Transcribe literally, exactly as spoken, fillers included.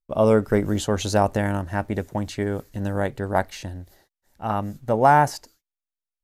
other great resources out there, and I'm happy to point you in the right direction. Um, the last